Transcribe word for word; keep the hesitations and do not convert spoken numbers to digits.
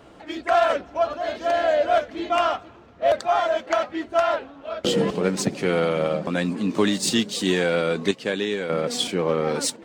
Le problème, c'est qu'on a une, une politique qui est euh, décalée euh, sur euh,